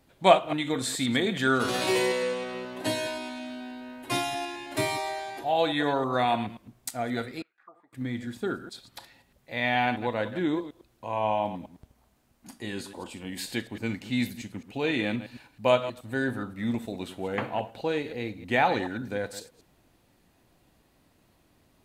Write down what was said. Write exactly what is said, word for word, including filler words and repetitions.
But when you go to C major, all your, um, uh, you have eight perfect major thirds. And what I do um, is, of course, you know, you stick within the keys that you can play in, but it's very, very beautiful this way. I'll play a Galliard that's